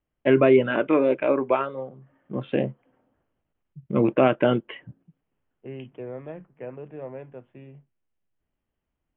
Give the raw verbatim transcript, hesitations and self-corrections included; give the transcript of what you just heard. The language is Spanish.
El vallenato de acá urbano, no sé, me gusta bastante. ¿Y qué me andas escuchando últimamente así?